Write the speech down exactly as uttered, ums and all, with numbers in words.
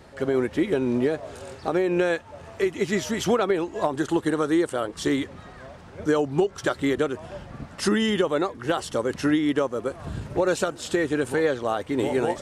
community, and yeah, I mean, uh, it, it is, it's one, I mean, I'm just looking over there, Frank, see the old muckstack here, not a treed over, not grassed over, treed over, but what a sad state of affairs like, innit, you know.